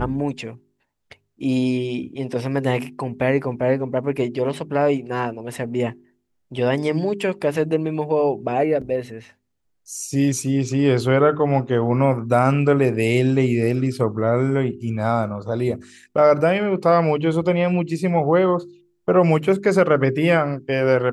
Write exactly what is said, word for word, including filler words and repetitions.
mucho. Y, y entonces me tenía que comprar y comprar y comprar porque yo lo soplaba y nada, no me servía. Yo dañé muchos cassettes del mismo juego varias veces. Sí, sí, sí, eso era como que uno dándole, dele y dele y soplarlo y, y nada, no salía. La verdad a mí me gustaba mucho, eso tenía muchísimos juegos, pero muchos que se repetían, que de